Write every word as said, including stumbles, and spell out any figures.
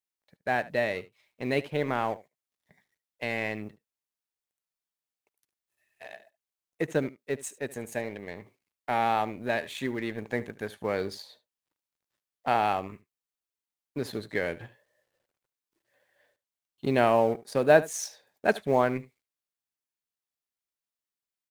that day, and they came out, and it's a it's it's insane to me um, that she would even think that this was um, this was good. You know, so that's that's one.